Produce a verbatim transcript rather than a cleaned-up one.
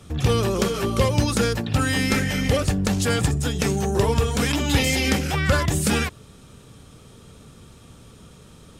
Goes at three. What's the chances to you rolling with me? Back to the